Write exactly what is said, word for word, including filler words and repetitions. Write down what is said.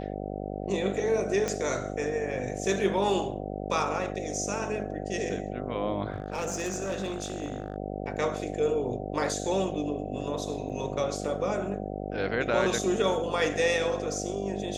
Eu que agradeço, cara. É sempre bom parar e pensar, né? Porque sempre bom. Às vezes a gente acaba ficando mais cômodo no, no nosso local de trabalho, né? É verdade. E quando surge uma ideia, outra assim, a gente